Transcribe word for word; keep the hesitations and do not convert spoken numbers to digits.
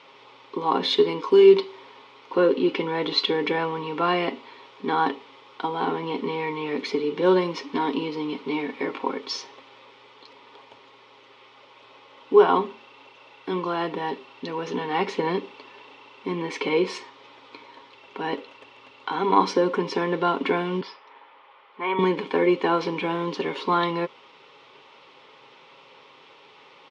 laws should include, quote, you can register a drone when you buy it, not allowing it near New York City buildings, not using it near airports. Well, I'm glad that there wasn't an accident in this case, but I'm also concerned about drones, namely the thirty thousand drones that are flying over